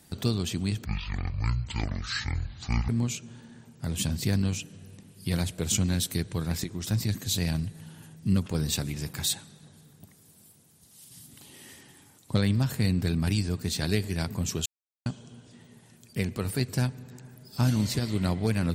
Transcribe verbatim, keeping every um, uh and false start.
A todos y muy especialmente a los enfermos, a los ancianos y a las personas que por las circunstancias que sean no pueden salir de casa. Con la imagen del marido que se alegra con su esposa, el profeta ha anunciado una buena noticia.